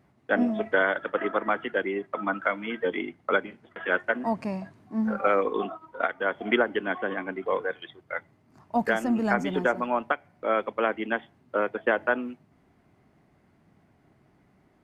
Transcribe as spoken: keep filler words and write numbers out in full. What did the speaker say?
Dan hmm. sudah dapat informasi dari teman kami dari Kepala Dinas Kesehatan. Oke. Okay. Hmm. Uh, ada sembilan jenazah yang akan dibawa ke R S U D. Oke, dan kami jenazah. Sudah mengontak uh, Kepala Dinas uh, Kesehatan